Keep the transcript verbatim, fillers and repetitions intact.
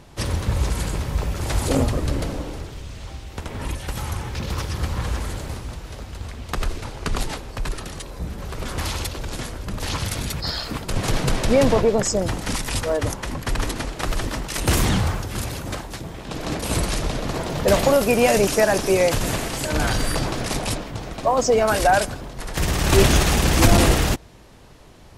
Bien, porque così. Guarda. Te lo juro que iría a gritar al pibe. ¿Cómo se llama el Dark?